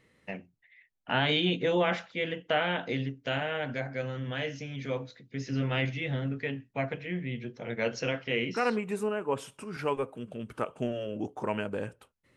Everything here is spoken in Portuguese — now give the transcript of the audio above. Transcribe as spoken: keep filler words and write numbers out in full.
É. Aí eu acho que ele tá, ele tá gargalando mais em jogos que precisam mais de RAM do que de placa de vídeo, tá ligado? Será que é Cara, isso? me diz um negócio. Tu joga com, computa- com o Chrome aberto?